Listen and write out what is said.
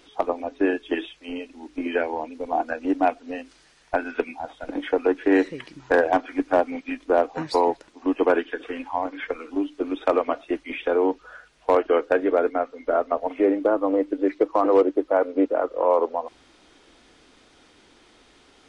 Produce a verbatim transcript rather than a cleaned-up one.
سلامت جسمی، روحی، روانی و معنوی مردم عزیزمون هستن. انشالله که همونطور که فرمودید و با ورود و برکت اینها انشالله روز به روز سلامتی بیشتر و پایدارتری برای مردم به مقام بیاریم. برنامه پزشک خانواده که فرمودید از آرمان